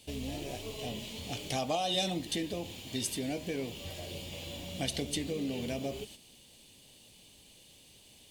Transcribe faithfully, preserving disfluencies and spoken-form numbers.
Trabalha, não tinha questionar, pero mas estou tendo lograva